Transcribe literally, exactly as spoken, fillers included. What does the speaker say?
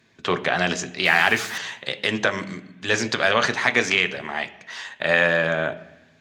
تورك اناليسيس يعني عارف انت م- لازم تبقى واخد حاجه زياده معاك. آه،